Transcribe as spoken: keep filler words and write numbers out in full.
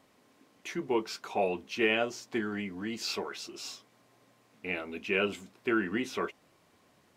two books called Jazz Theory Resources. And the Jazz Theory Resource